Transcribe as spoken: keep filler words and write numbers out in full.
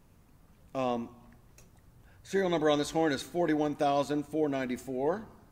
Um, serial number on this horn is forty-one thousand four hundred ninety-four.